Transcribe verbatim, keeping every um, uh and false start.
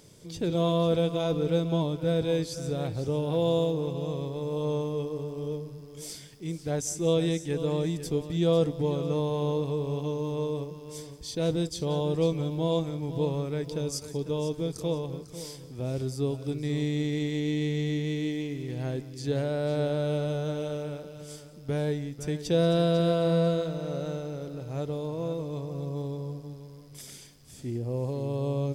کنار قبر مادرش زهرا این دستای گدایی تو بیار بالا. شب چهارم ماه مبارک از خدا بخواه ورزقنی حج بیتک الحرام فیها